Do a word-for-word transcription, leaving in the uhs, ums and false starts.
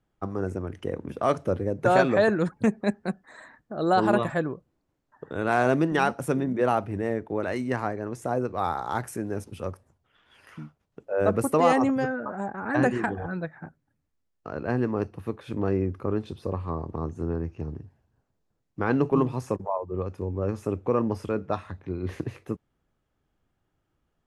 عم انا زملكاوي مش اكتر، كان طيب تخلف. حلو. والله حركة والله حلوة. انا أنا مني عارف اصلا مين بيلعب هناك ولا اي حاجه، انا بس عايز ابقى عكس الناس مش اكتر. أه طب بس كنت طبعا يعني ما... اتفق مع عندك الاهلي، حق، ما عندك حق. الاهلي ما يتفقش ما يتقارنش بصراحه مع الزمالك يعني، مع انه كله مم. محصل بعض دلوقتي والله. اصلا الكره المصريه تضحك ال-